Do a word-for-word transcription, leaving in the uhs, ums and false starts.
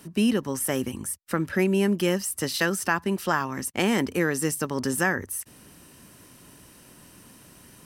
Beatable savings, from premium gifts to show-stopping flowers and irresistible desserts.